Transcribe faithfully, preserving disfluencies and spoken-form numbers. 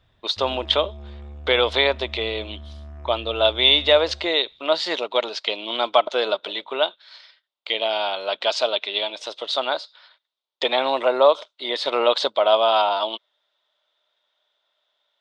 Gustó mucho, pero fíjate que cuando la vi, ya ves que, no sé si recuerdas que en una parte de la película, que era la casa a la que llegan estas personas, tenían un reloj y ese reloj se paraba a un